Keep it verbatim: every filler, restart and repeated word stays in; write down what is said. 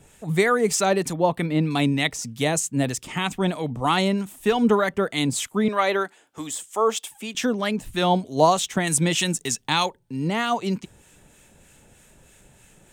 Very excited to welcome in my next guest, and that is Catherine O'Brien, film director and screenwriter, whose first feature-length film, Lost Transmissions, is out now in theaters.